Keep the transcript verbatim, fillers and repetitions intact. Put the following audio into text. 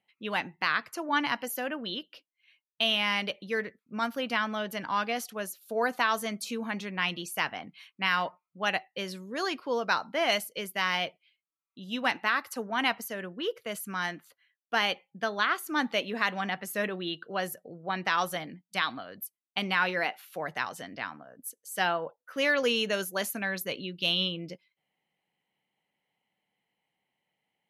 You went back to one episode a week, and your monthly downloads in August was four thousand two hundred ninety-seven. Now, what is really cool about this is that you went back to one episode a week this month, but the last month that you had one episode a week was one thousand downloads, and now you're at four thousand downloads. So clearly those listeners that you gained